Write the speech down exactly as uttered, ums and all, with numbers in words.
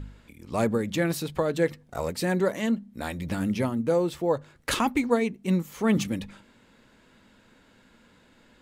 Library Genesis Project, Alexandra, and ninety-nine John Does for copyright infringement.